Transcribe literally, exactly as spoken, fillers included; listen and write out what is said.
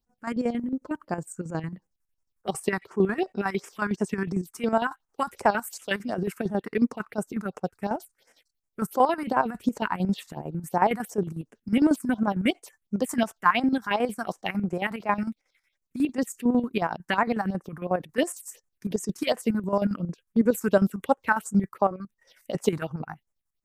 bei dir in einem Podcast zu sein. Auch sehr cool, weil ich freue mich, dass wir über dieses Thema Podcast sprechen. Also ich spreche heute im Podcast über Podcast. Bevor wir da aber tiefer einsteigen, sei das so lieb. Nimm uns nochmal mit, ein bisschen auf deine Reise, auf deinen Werdegang. Wie bist du ja da gelandet, wo du heute bist? Wie bist du Tierärztin geworden und wie bist du dann zum Podcasten gekommen? Erzähl doch mal.